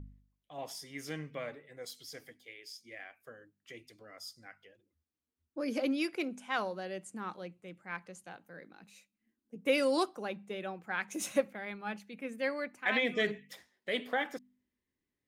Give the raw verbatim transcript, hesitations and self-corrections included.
all season, but in this specific case, yeah, for Jake DeBrusk, not good. Well, and you can tell that it's not like they practice that very much. Like they look like they don't practice it very much because there were times. I mean, they they practice